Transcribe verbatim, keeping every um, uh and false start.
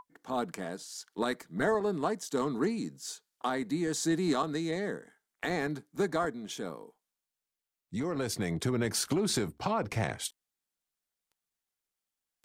podcasts like Marilyn Lightstone Reads, Idea City on the Air, and The Garden Show. You're listening to an exclusive podcast